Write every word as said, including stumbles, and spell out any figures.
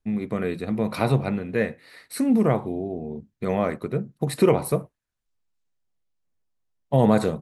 음, 이번에 이제 한번 가서 봤는데 승부라고 영화가 있거든? 혹시 들어봤어? 어, 맞아.